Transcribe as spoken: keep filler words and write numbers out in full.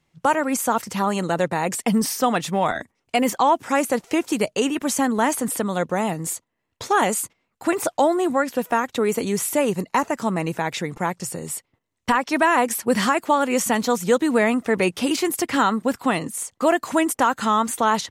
buttery soft Italian leather bags, and so much more. And is all priced at fifty to eighty percent less than similar brands. Plus, Quince only works with factories that use safe and ethical manufacturing practices. Pack your bags with high-quality essentials you'll be wearing for vacations to come with Quince. Go to quince.com slash